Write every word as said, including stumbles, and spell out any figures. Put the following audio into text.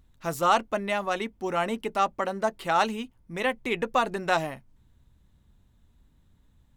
ਹਜ਼ਾਰ ਪੰਨਿਆਂ ਵਾਲੀ ਪੁਰਾਣੀ ਕਿਤਾਬ ਪੜ੍ਹਨ ਦਾ ਖਿਆਲ ਹੀ ਮੇਰਾ ਢਿੱਡ ਭਰ ਦਿੰਦਾ ਹੈ।